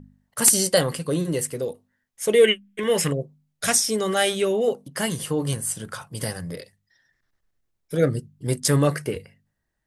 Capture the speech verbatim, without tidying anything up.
歌詞自体も結構いいんですけど、それよりもその歌詞の内容をいかに表現するかみたいなんで、それがめ、めっちゃうまくて。